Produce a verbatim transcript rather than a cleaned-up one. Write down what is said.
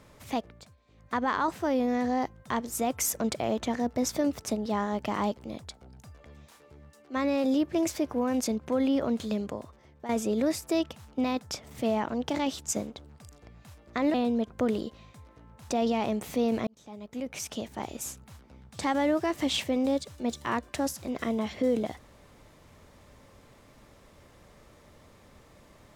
Fakt. Aber auch für Jüngere ab sechs und Ältere bis fünfzehn Jahre geeignet. Meine Lieblingsfiguren sind Bully und Limbo, weil sie lustig, nett, fair und gerecht sind. Anleihen mit Bully, der ja im Film ein kleiner Glückskäfer ist. Tabaluga verschwindet mit Arktos in einer Höhle.